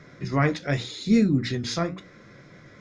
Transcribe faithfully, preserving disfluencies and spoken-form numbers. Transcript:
write a huge encyclopedia